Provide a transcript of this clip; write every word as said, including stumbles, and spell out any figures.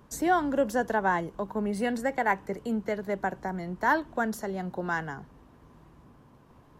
En grups de treball o comissions de caràcter interdepartamental quan se li encomana.